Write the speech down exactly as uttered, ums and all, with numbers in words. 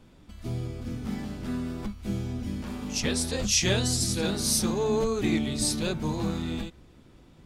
Часто-часто ссорились с тобой.